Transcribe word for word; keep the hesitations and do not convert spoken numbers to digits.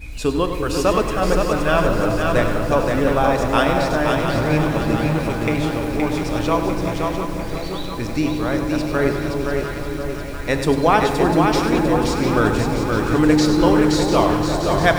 to look for subatomic phenomena that can help realize Einstein's dream of the unification of forces. Are y'all with me? It's deep, right? That's crazy. That's crazy. And to watch for neutrinos emerging from an exploding star, perhaps